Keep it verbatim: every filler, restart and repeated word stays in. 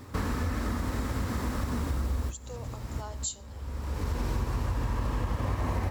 что оплачено